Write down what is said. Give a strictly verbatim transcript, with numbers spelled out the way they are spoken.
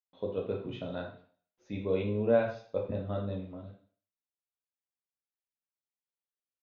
خود را بپوشانند. زیبایی نور است و پنهان نمیماند.